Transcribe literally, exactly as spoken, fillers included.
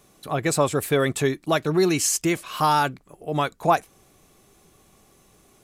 I guess I was referring to like the really stiff, hard, almost quite